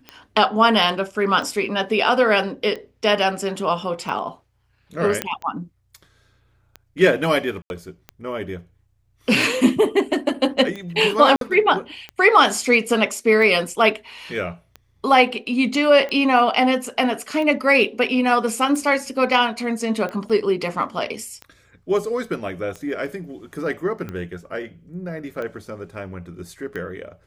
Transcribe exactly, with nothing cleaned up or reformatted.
at one end of Fremont Street, and at the other end, it dead ends into a hotel. All What was right. that one? Yeah, no idea to place it. No idea. Uh, you- Well, and Fremont Fremont Street's an experience. Like Yeah. like you do it, you know, and it's and it's kind of great, but you know, the sun starts to go down, it turns into a completely different place. Well, it's always been like that. See, I think because I grew up in Vegas, I ninety-five percent of the time went to the strip area.